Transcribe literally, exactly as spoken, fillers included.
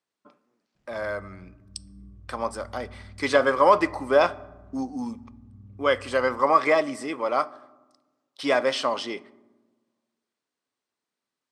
euh, comment dire, hey, que j'avais vraiment découvert ou, ou ouais, que j'avais vraiment réalisé, voilà, qui avait changé.